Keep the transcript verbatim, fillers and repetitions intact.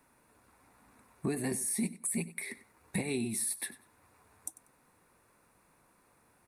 With a thick, thick paste.